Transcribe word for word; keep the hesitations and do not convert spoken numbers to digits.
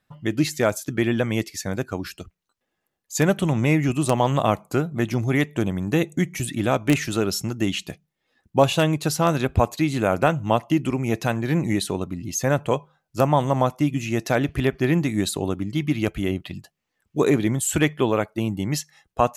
ve dış siyaseti belirleme yetkisine de kavuştu. Senatonun mevcudu zamanla arttı ve Cumhuriyet döneminde üç yüz ila beş yüz arasında değişti. Başlangıçta sadece patricilerden maddi durumu yetenlerin üyesi olabildiği senato, zamanla maddi gücü yeterli pleblerin de üyesi olabildiği bir yapıya evrildi. Bu evrimin sürekli olarak değindiğimiz